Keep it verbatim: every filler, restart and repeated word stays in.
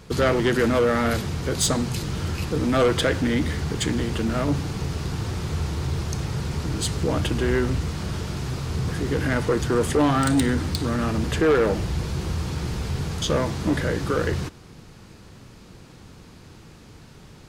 But that'll give you another eye at some another technique that you need to know. Just what to do if you get halfway through a fly and you run out of material. So, okay, great.